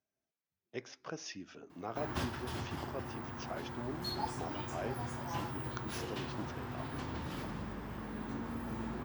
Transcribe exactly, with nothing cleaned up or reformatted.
Expressive, narrative, figurative Zeichnungen und Malerei sind ihre künstlerischen Felder.